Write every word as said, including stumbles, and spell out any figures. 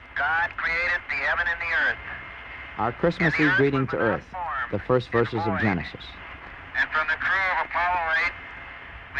God created the heaven and the earth. Our Christmas Eve greeting to Earth, the first verses of Genesis. And from the crew of Apollo eight, we